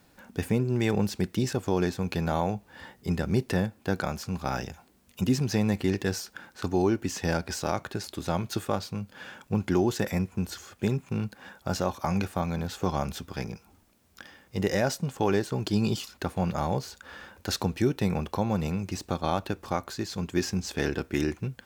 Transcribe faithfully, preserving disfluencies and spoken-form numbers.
befinden wir uns mit dieser Vorlesung genau in der Mitte der ganzen Reihe. In diesem Sinne gilt es, sowohl bisher Gesagtes zusammenzufassen und lose Enden zu verbinden, als auch Angefangenes voranzubringen. In der ersten Vorlesung ging ich davon aus, dass Computing und Commoning disparate Praxis- und Wissensfelder bilden